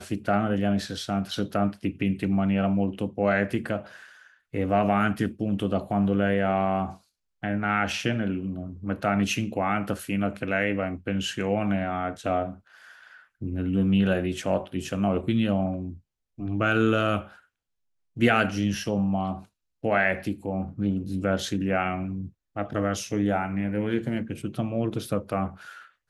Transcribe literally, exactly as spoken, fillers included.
Fitana degli anni sessanta settanta, dipinta in maniera molto poetica, e va avanti appunto da quando lei ha, eh, nasce nel metà anni cinquanta fino a che lei va in pensione a già nel duemiladiciotto diciannove, quindi è un, un bel viaggio, insomma, poetico di diversi gli anni, attraverso gli anni, e devo dire che mi è piaciuta molto, è stata